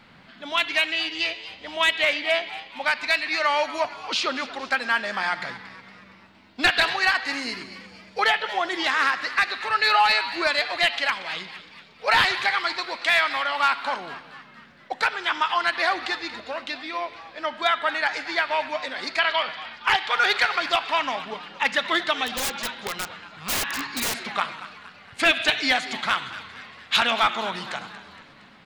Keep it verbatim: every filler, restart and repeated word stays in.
ni mwadiganirie ni mwendeire mugatiganirio ro uguo ucio ni ukurutani na neema ya Ngai na ndamwira atiriri uria ndumuonirie haha ati angikorwo ni roye nguere ugekira hwai urahingaga maitho gukeyo na uria ugakorwo ukamenya ma ona de hau ngithi gukorwo ngithio ino nguo yakwa nira ithiaga uguo ino hikaraga aikono hikaga maitho kono uguo aje kuhinga maitho aje kuona thirty years to come fifty years to come hari ugakorwo gikara